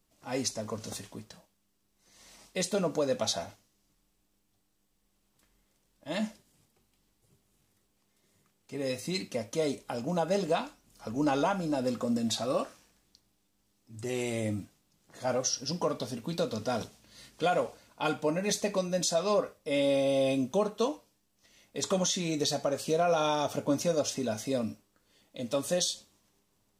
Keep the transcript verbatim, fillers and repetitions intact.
Ahí está el cortocircuito. Esto no puede pasar. ¿Eh? Quiere decir que aquí hay alguna delga, alguna lámina del condensador de... Fijaros, es un cortocircuito total. Claro, al poner este condensador en corto, es como si desapareciera la frecuencia de oscilación. Entonces,